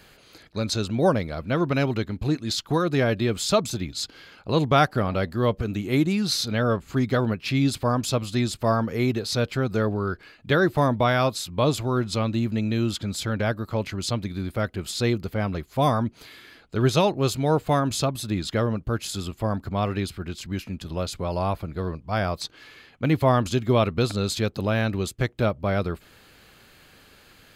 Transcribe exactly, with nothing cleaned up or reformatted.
Glenn says, morning. I've never been able to completely square the idea of subsidies. A little background. I grew up in the eighties, an era of free government cheese, farm subsidies, farm aid, et cetera. There were dairy farm buyouts. Buzzwords on the evening news concerned agriculture with something to the effect of save the family farm. The result was more farm subsidies, government purchases of farm commodities for distribution to the less well-off, and government buyouts. Many farms did go out of business, yet the land was picked up by other